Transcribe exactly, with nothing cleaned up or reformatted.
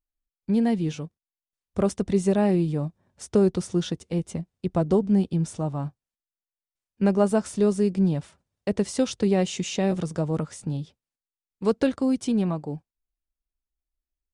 Ненавижу. Просто презираю ее, стоит услышать эти и подобные им слова. На глазах слезы и гнев – это все, что я ощущаю в разговорах с ней. Вот только уйти не могу.